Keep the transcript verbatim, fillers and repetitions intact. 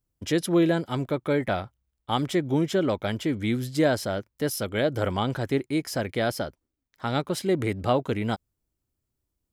जेच वयल्यान आमकां कळटा, आमचे गोंयच्या लोकांचे व्हीव्ज जे आसात ते सगळ्या धर्मांखातीर एक सारके आसात. हांगा कसले भेदभाव करिनात.